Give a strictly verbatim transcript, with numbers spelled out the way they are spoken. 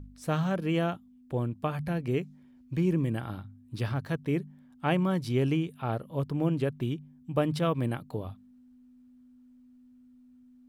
ᱥᱟᱦᱟᱨ ᱨᱮᱭᱟᱜ ᱯᱳᱱ ᱯᱟᱦᱴᱟ ᱜᱮ ᱵᱤᱨ ᱢᱮᱱᱟᱜᱼᱟ, ᱡᱟᱦᱟᱸ ᱠᱷᱟᱹᱛᱤᱨ ᱟᱭᱢᱟ ᱡᱤᱭᱟᱹᱞᱤ ᱟᱨ ᱚᱛᱢᱚᱱ ᱡᱟᱹᱛᱤ ᱵᱟᱧᱪᱟᱣ ᱢᱮᱱᱟᱜ ᱠᱚᱣᱟ ᱾